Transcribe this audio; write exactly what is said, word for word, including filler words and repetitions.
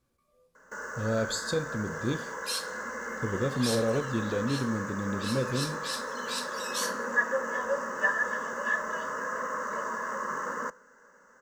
Ɣef ssetta n tmeddit, tebda tmeɣra i d-yellan i lmend n yinelmaden